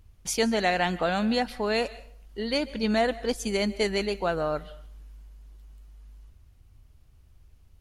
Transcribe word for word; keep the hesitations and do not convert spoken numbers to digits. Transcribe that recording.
de la Gran Colombia fue el primer presidente del Ecuador.